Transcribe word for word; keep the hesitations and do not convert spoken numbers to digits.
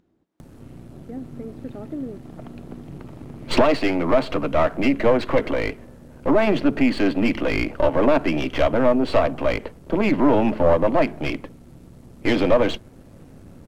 Yeah, thanks for talking to me. Slicing the rest of the dark meat goes quickly. Arrange the pieces neatly, overlapping each other on the side plate, to leave room for the light meat. Here's another...